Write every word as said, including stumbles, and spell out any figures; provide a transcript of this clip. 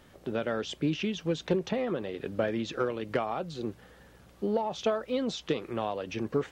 that our species was contaminated by these early gods and lost our instinct knowledge and perfection.